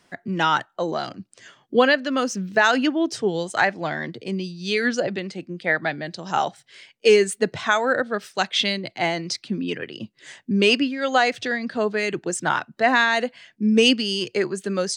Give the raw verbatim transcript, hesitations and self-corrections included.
not alone. One of the most valuable tools I've learned in the years I've been taking care of my mental health is the power of reflection and community. Maybe your life during COVID was not bad. Maybe it was the most